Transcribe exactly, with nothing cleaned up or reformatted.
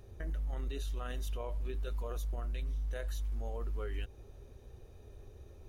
Content on this line stopped with the corresponding text mode version.